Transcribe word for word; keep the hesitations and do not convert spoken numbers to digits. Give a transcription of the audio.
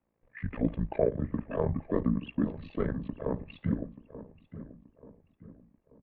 She told him calmly that a pound of feather is worth the same as a pound of steel.